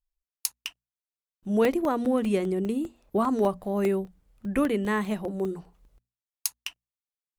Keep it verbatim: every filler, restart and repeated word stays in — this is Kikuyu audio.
Mweri wa Muoria nyoni wa mwaka ũyũ ndũrĩ na heho mũno.